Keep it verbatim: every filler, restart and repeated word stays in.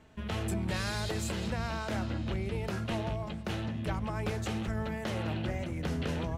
Tonight is the night I've been waiting for. Got my engine purring and I'm ready to roar.